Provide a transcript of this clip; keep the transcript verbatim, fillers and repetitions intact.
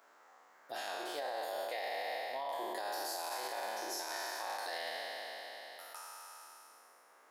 มหาวิทยาลัยขอนแก่นมอบทุนการศึกษาให้กับนักศึกษาขาดแคลน